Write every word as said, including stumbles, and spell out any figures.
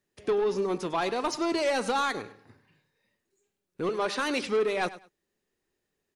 Dosen und so weiter. Was würde er sagen? Nun, wahrscheinlich würde er